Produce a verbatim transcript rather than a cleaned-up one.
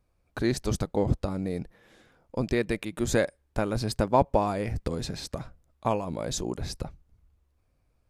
Kristusta kohtaan, niin on tietenkin kyse tällaisesta vapaaehtoisesta alamaisuudesta.